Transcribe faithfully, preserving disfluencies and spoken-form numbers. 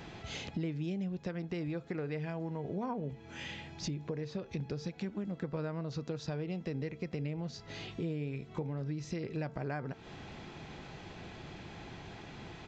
le viene justamente de Dios, que lo deja a uno, wow. Sí, por eso, entonces qué bueno que podamos nosotros saber y entender que tenemos, eh, como nos dice la palabra,